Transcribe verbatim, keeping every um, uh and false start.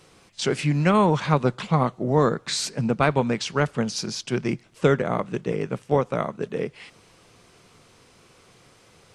So if you know how the clock works, and the Bible makes references to the third hour of the day, the fourth hour of the day,